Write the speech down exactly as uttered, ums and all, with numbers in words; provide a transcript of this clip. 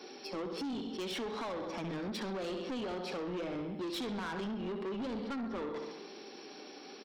球季结束后才能成为自由球员，也是马林鱼不愿放走的。